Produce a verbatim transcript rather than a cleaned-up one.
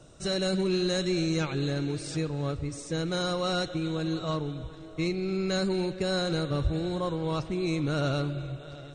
له الذي يعلم السر في السماوات والأرض إنه كان غفورا رحيما.